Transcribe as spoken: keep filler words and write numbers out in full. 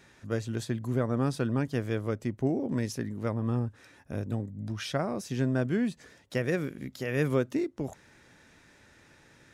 Bien, là, c'est le gouvernement seulement qui avait voté pour, mais c'est le gouvernement, euh, donc Bouchard, si je ne m'abuse, qui avait, qui avait voté pour...